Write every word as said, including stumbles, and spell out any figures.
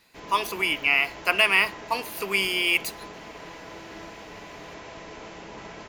ห้องสวีทไงจำได้ไหมห้องสวีท